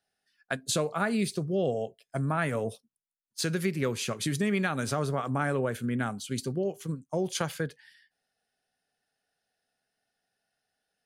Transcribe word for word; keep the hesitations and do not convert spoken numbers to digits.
And so I used to walk a mile to the video shop. She was near me nana's. I was about a mile away from me nan. So we used to walk from Old Trafford